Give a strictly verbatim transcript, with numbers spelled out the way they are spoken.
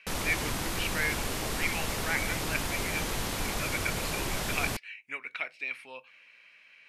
There was Bruce Springsteen, Remo Franklin left me. You know what the cuts stand for?